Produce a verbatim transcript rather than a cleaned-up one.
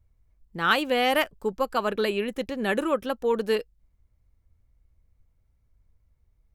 நாய் வேற குப்பை கவர்கள இழுத்துட்டு நடு ரோட்ல போடுது.